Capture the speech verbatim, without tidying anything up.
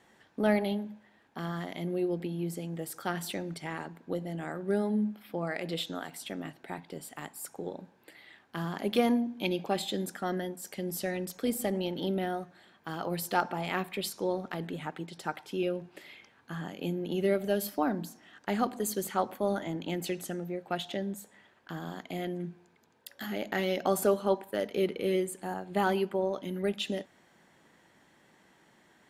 learning, uh, and we will be using this classroom tab within our room for additional extra math practice at school. Uh, again, any questions, comments, concerns, please send me an email uh, or stop by after school. I'd be happy to talk to you uh, in either of those forms. I hope this was helpful and answered some of your questions, uh, and I, I also hope that it is uh, valuable enrichment